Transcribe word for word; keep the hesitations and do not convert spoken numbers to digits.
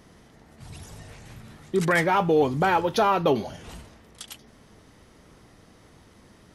You bring our boys back. What y'all doing?